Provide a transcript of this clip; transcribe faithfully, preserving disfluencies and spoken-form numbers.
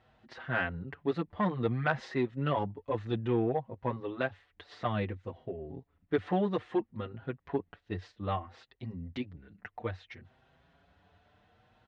Its hand was upon the massive knob of the door upon the left side of the hall before the footman had put this last indignant question.